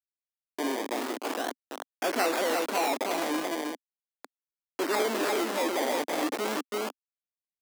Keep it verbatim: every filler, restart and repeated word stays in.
Okay, so okay, um, the great